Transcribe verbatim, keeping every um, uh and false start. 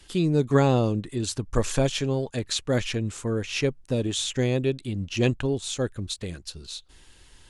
King aground is the professional expression for a ship that is stranded in gentle circumstances.